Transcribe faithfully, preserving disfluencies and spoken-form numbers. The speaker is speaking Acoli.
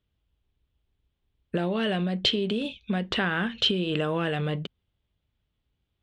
Lawala matidi matar tye i lawala madit.